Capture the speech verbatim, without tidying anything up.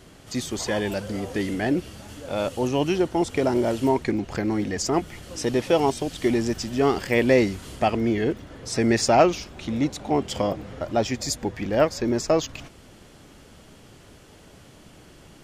Social et la dignité humaine. Euh, aujourd'hui, je pense que l'engagement que nous prenons, il est simple. C'est de faire en sorte que les étudiants relayent parmi eux ces messages qui luttent contre la justice populaire, ces messages qui